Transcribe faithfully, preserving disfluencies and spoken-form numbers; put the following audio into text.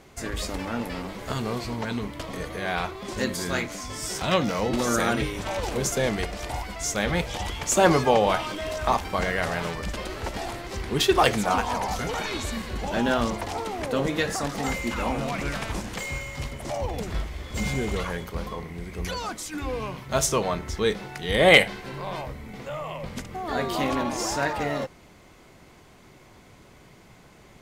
There's some, I don't know. I don't know, some random. Yeah. It's it like. I don't know. Lorati. Where's Sammy? Sammy? Sammy boy. Oh fuck, I got ran over. We should like not help her. I know. Don't we get something if we don't help her? I'm just gonna go ahead and collect all the musical notes. That's the one. Sweet. Yeah! Oh, no. I came in second.